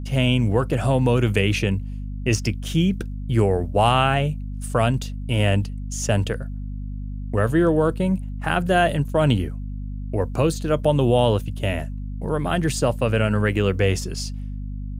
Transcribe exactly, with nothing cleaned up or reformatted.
maintain work-at-home motivation is to keep your why front and center. Wherever you're working, have that in front of you, or post it up on the wall if you can, or remind yourself of it on a regular basis.